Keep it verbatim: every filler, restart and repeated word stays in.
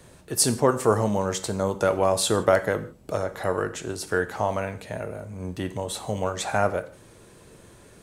It's important for homeowners to note that while sewer backup uh, coverage is very common in Canada, and indeed most homeowners have it,